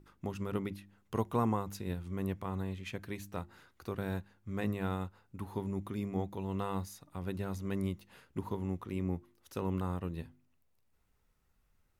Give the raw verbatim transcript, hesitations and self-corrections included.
Môžeme robiť proklamácie v mene Pána Ježiša Krista, ktoré menia duchovnú klímu okolo nás a vedia zmeniť duchovnú klímu v celom národe.